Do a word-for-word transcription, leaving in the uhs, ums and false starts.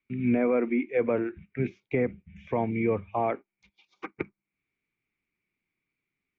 never be able to escape from your heart.